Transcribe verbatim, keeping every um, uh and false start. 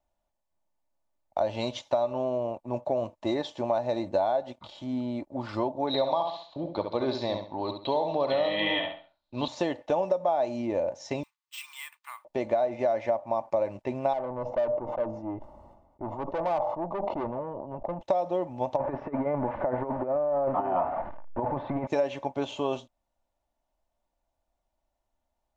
a gente está num, num contexto e uma realidade que o jogo ele é uma fuga. Por exemplo, eu tô morando é. no sertão da Bahia, sem dinheiro para pegar e viajar para uma praia, não tem nada na cidade para fazer. Eu vou ter uma fuga o quê? Num, num computador, vou montar um P C game, vou ficar jogando, ah. vou conseguir interagir com pessoas